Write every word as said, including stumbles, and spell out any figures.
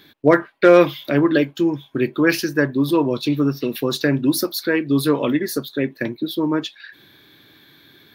What uh, I would like to request is that those who are watching for the first time, do subscribe. Those who have already subscribed, thank you so much.